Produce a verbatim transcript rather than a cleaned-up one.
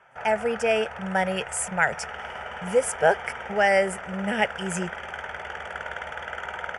Everyday Money Smart. This book was not easy